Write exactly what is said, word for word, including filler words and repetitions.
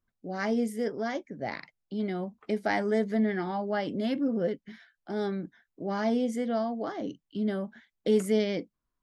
Why is it like that? You know, if I live in an all-white neighborhood, um, why is it all white? You know, is it